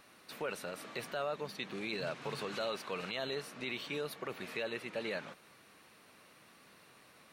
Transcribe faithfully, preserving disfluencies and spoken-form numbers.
Las fuerzas estaba constituida por soldados coloniales dirigidos por oficiales italianos.